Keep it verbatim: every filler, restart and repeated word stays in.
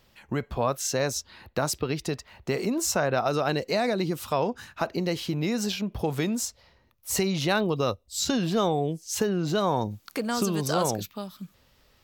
Report says. Das berichtet der Insider. Also eine ärgerliche Frau hat in der chinesischen Provinz Zhejiang oder Zhejiang, Zhejiang. Genauso wird es ausgesprochen.